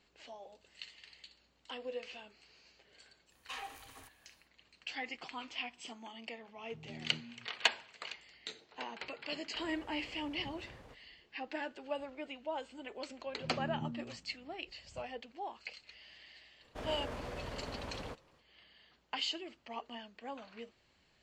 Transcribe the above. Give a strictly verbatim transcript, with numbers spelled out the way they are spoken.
fall, I would have um, tried to contact someone and get a ride there. Uh, but by the time I found out how bad the weather really was and that it wasn't going to let up, it was too late, so I had to walk. Um, I should have brought my umbrella, really.